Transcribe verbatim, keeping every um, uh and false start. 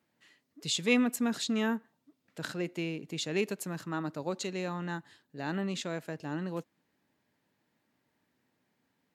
תשבי עם עצמך שנייה, תחליטי, תשאלי את עצמך מה המטרות שלי העונה, לאן אני שואפת, לאן אני רוצה.